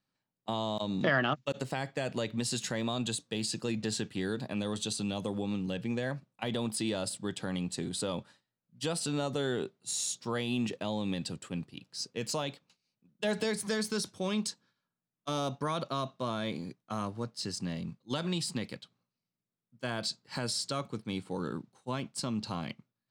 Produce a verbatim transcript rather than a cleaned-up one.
Um, Fair enough. But the fact that like Missus Tremont just basically disappeared and there was just another woman living there, I don't see us returning to. So just another strange element of Twin Peaks. It's like there, there's there's this point uh, brought up by uh, what's his name? Lemony Snicket that has stuck with me for quite some time.